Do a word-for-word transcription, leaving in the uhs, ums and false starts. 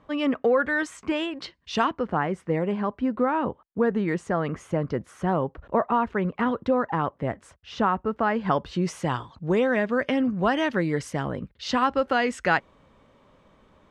million orders stage? Shopify's there to help you grow. Whether you're selling scented soap or offering outdoor outfits, Shopify helps you sell. Wherever and whatever you're selling, Shopify's got